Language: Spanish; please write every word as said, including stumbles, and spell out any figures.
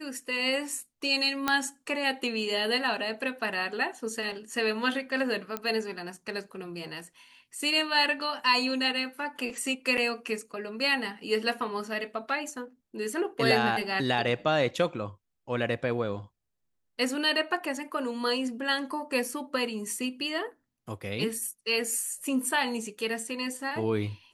¿Ustedes tienen más creatividad a la hora de prepararlas? O sea, se ven más ricas las arepas venezolanas que las colombianas. Sin embargo, hay una arepa que sí creo que es colombiana y es la famosa arepa paisa. De eso no puedes La, negar. la arepa de choclo o la arepa de huevo. Es una arepa que hacen con un maíz blanco que es súper insípida. Ok. Es, es sin sal, ni siquiera tiene sal. Uy.